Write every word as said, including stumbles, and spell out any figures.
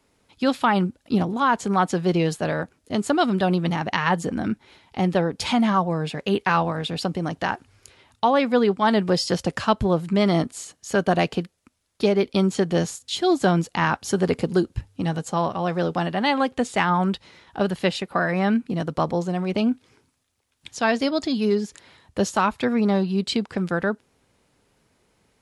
You'll find, you know, lots and lots of videos that are, and some of them don't even have ads in them, and they're ten hours or eight hours or something like that. All I really wanted was just a couple of minutes so that I could get it into this Chill Zones app so that it could loop. You know, that's all, all I really wanted. And I like the sound of the fish aquarium, you know, the bubbles and everything. So I was able to use the Softorino YouTube converter